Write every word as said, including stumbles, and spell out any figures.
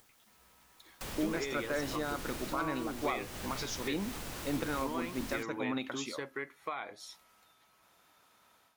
Una estratègia preocupant en la qual, massa sovint, entren alguns mitjans de comunicació.